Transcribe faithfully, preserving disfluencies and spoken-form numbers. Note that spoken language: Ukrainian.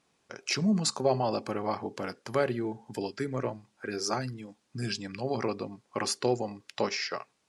Чому Москва мала перевагу перед Твер'ю, Володимиром, Рязанню, Нижнім Новгородом, Ростовом тощо?